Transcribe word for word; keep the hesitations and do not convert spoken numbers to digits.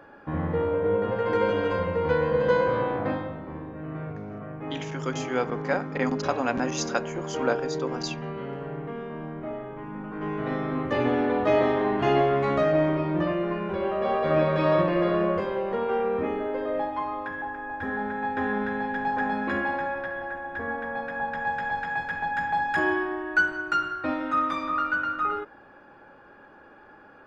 Il fut reçu avocat et entra dans la magistrature sous la Restauration.